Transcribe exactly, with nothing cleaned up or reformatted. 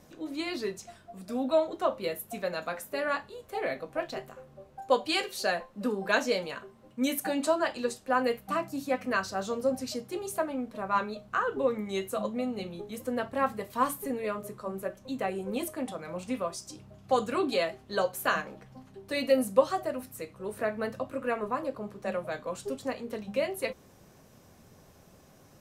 i uwierzyć w długą utopię Stevena Baxtera i Terry'ego Pratchetta. Po pierwsze, długa Ziemia. Nieskończona ilość planet takich jak nasza, rządzących się tymi samymi prawami albo nieco odmiennymi. Jest to naprawdę fascynujący koncept i daje nieskończone możliwości. Po drugie, Lobsang. To jeden z bohaterów cyklu, fragment oprogramowania komputerowego, sztuczna inteligencja,